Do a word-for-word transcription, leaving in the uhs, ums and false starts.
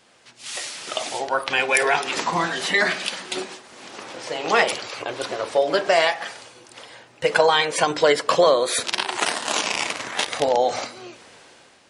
I'm going to work my way around these corners here the same way. I'm just going to fold it back, pick a line someplace close, pull